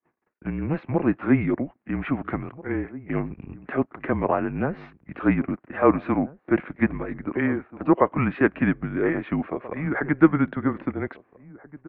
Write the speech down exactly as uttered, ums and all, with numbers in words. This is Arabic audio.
ان الناس مرة يتغيروا يوم يشوفوا كاميرا. إيه. يوم تحط كاميرا على الناس يتغيروا، يحاولوا يصيروا بيرفكت قد ما يقدروا. إيه. اتوقع كل الاشياء كذا باللي انا اشوفها. ايوه حق الدبل تو جيف تو ذا نكست.